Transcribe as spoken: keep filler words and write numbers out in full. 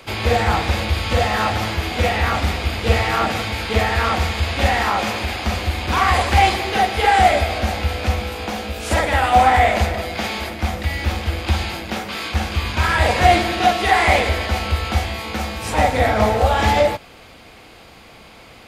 down, down, down, down, down, down. I hate the day. Take it away. I hate the day. Take it away.